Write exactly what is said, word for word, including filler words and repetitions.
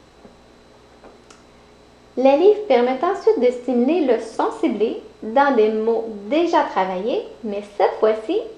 Les livres permettent ensuite de stimuler le son ciblé dans des mots déjà travaillés, mais cette fois-ci